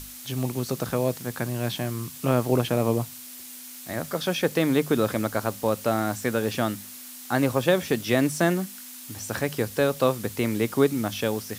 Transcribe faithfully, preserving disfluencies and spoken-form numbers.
מול קבוצות אחרות, וכנראה שהם לא יעברו לשלב הבא. אני דווקא חושב שטים ליקוויד הולכים לקחת פה את הסיד הראשון. אני חושב שג'נסן משחק יותר טוב בטים ליקוויד מאשר הוא